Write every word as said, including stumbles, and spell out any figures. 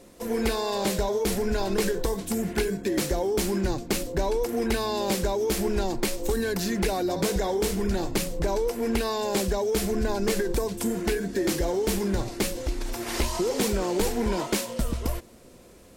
Buna, gawo buna, no they talk too plenty. Gawo buna, gawo buna, gawo buna. Fonya jiga la ba gawo buna, gawo buna, gawo buna, no they talk too plenty. Gawo buna, wo buna, wo buna.